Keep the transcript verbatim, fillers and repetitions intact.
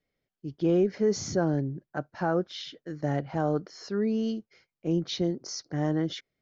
He gave his son a pouch that held three ancient Spanish